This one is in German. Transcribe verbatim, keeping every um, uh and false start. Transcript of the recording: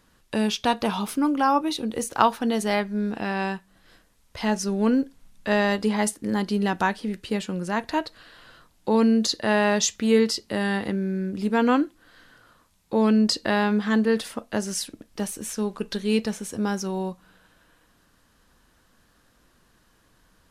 äh, Stadt der Hoffnung, glaube ich, und ist auch von derselben äh, Person. Äh, die heißt Nadine Labaki, wie Pia schon gesagt hat, und äh, spielt äh, im Libanon und ähm, handelt, also es, das ist so gedreht, dass es immer so